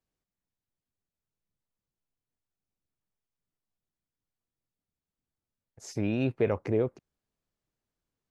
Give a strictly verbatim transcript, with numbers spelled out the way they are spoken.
Sí, pero creo que